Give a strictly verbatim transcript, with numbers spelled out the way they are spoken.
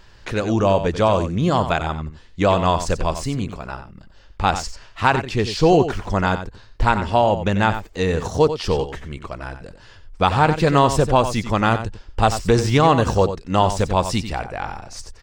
که او را به جای می آورم یا ناسپاسی می کنم. پس هر که شکر کند تنها به نفع خود شکر می کند و هر که ناسپاسی کند پس به زیان خود ناسپاسی کرده است.